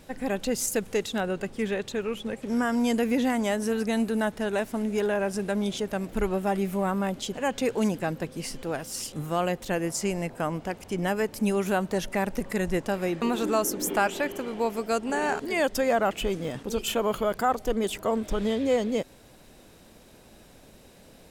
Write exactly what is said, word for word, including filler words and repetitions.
Taka raczej sceptyczna do takich rzeczy różnych. Mam niedowierzania ze względu na telefon. Wiele razy do mnie się tam próbowali włamać. Raczej unikam takich sytuacji. Wolę tradycyjny kontakt i nawet nie używam też karty kredytowej. Może dla osób starszych to by było wygodne? Nie, to ja raczej nie. Bo to trzeba chyba kartę mieć, konto. Nie, nie, nie.